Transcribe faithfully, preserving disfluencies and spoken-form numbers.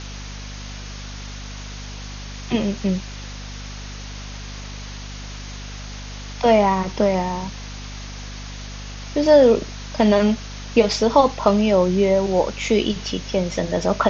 嗯嗯嗯，对啊对啊，就是可能有时候朋友约我去一起健身的时候，可